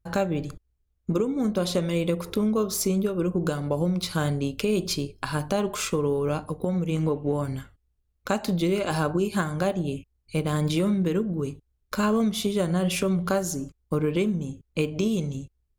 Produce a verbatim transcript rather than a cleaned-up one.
kabiri buri muntu ashemereire kutunga obusingye oburikugambwaho omu kihandiiko eki ahatari kushorora okw'omuringo gwona. Katugire aha bw'ihanga rye, erangi y'omubiri gwe, kaaba omushaija narishi omukazi, orurimi, ediini,